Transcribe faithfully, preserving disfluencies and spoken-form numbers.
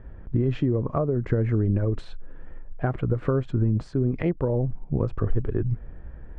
The issue of other Treasury notes after the first of the ensuing April was prohibited.